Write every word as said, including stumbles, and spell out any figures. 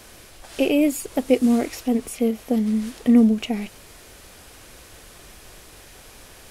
It is a bit more expensive than a normal chair.